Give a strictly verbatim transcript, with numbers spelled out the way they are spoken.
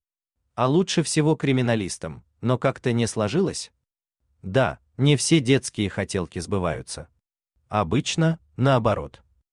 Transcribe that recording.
А лучше всего криминалистом, но как-то не сложилось? Да, не все детские хотелки сбываются. Обычно наоборот.